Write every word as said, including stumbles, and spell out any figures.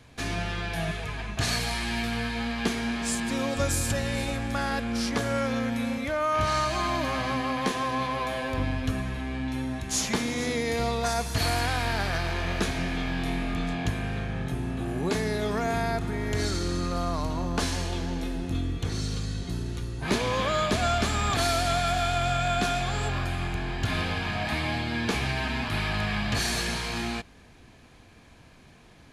Still the same, my journey on, till I find where I belong. Oh,